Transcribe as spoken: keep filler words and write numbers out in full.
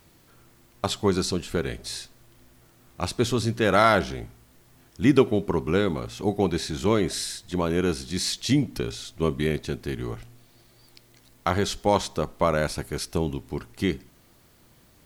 as coisas são diferentes. As pessoas interagem, lidam com problemas ou com decisões de maneiras distintas do ambiente anterior. A resposta para essa questão do porquê